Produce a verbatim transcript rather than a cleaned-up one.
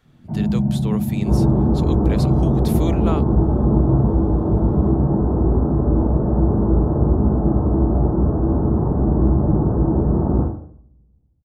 Det uppstår och finns som upplevs som hotfulla.